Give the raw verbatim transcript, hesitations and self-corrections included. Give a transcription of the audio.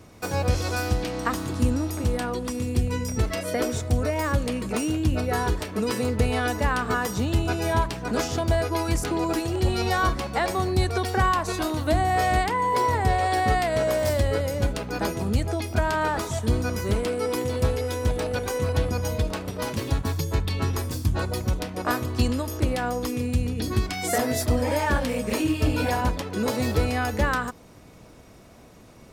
Aqui no Piauí, céu escuro é alegria, nuvem bem agarradinha, no chamego escurinha, é bonito pra chover, tá bonito pra chover. Aqui no Piauí, céu escuro é alegria, nuvem bem agarradinha.